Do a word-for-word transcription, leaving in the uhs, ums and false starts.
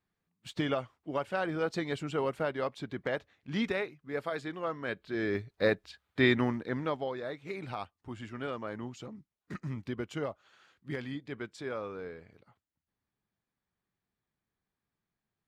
stiller uretfærdigheder og ting, jeg synes er uretfærdigt op til debat. Lige i dag vil jeg faktisk indrømme, at, øh, at det er nogle emner, hvor jeg ikke helt har positioneret mig endnu som debattør. Vi har lige debatteret, øh, eller